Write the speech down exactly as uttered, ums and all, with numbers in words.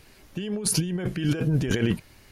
Die Muslime bildeten die Religion